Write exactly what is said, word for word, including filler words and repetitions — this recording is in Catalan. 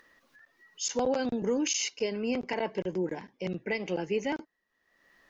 Suau engruix que en mi encara perdura, em prenc la vida